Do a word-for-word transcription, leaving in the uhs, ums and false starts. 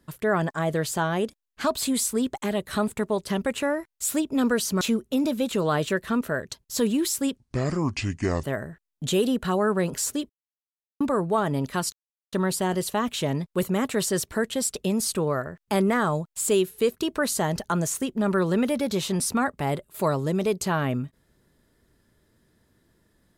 softer on either side, helps you sleep at a comfortable temperature. Sleep Number Smart to individualize your comfort so you sleep better together. J D Power ranks Sleep number one in customer satisfaction with mattresses purchased in-store. And now, save fifty percent on the Sleep Number Limited Edition Smart Bed for a limited time.